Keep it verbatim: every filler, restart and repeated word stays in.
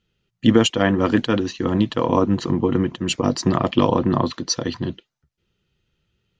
Bieberstein war Ritter des Johanniterordens und wurde mit dem Schwarzen Adlerorden ausgezeichnet.